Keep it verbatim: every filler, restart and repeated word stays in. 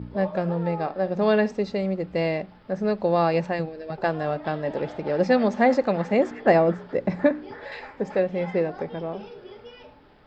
なんかあの目が、なんか友達と一緒に見てて、その子は、いや、最後までわかんないわかんないとか言ってたけど、私はもう最初からもう先生だよっつって。そしたら先生だったから。